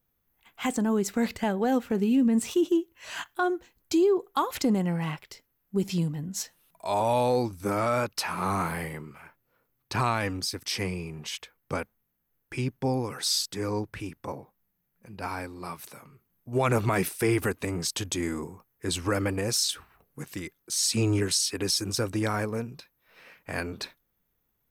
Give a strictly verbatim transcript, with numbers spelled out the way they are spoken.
Hasn't always worked out well for the humans, hee hee. Um, do you often interact with humans? All the time. Times have changed, but people are still people, and I love them. One of my favorite things to do is reminisce with the senior citizens of the island, and